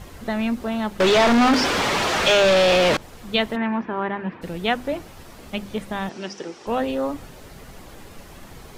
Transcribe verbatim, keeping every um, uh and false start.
También pueden apoyarnos. Eh, ya tenemos ahora nuestro Yape. Aquí está nuestro código.